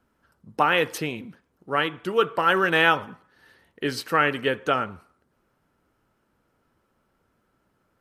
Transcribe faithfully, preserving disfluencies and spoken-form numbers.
Buy a team, right? Do what Byron Allen is trying to get done.